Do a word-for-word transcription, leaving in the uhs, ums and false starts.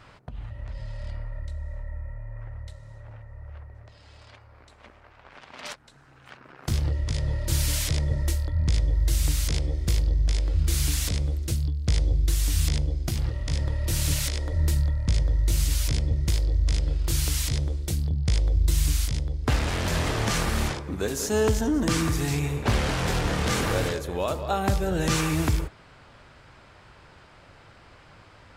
This isn't easy, but it's what I believe.